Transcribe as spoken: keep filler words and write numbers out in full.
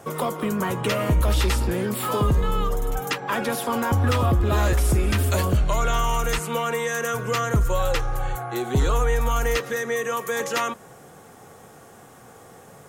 Copy my girl, cause she's slim full. I just wanna blow up like seafood. All I want is money and I'm grinding for it. If you owe me money, pay me, don't pay try.